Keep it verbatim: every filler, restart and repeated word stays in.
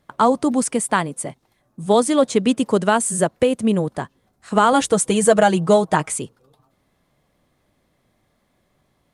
autobuske stanice. Vozilo će biti kod vas za pet minuta. Hvala što ste izabrali Go Taxi.